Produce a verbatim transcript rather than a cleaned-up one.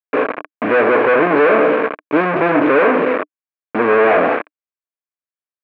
de recorrido, un punto de llegada.